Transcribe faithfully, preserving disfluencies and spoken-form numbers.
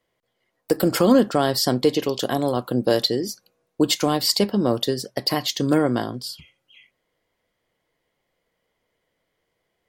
The controller drives some digital-to-analog converters, which drive stepper motors attached to mirror mounts.